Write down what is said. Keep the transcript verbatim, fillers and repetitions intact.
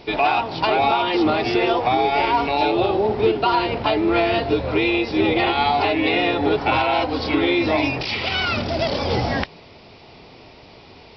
I find myself without hello, goodbye. I'm rather crazy now. I never thought I was crazy.